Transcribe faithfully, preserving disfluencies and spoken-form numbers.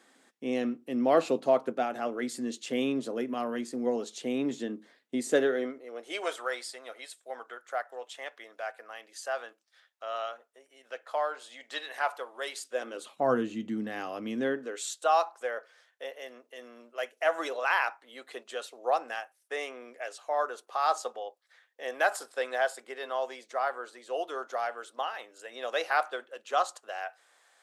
And and Marshall talked about how racing has changed, the late model racing world has changed. And he said it when he was racing, you know, he's a former dirt track world champion back in ninety-seven. Uh, the cars, you didn't have to race them as hard as you do now. I mean, they're they're stuck. They're in in like every lap, you could just run that thing as hard as possible. And that's the thing that has to get in all these drivers, these older drivers' minds. And, you know, they have to adjust to that.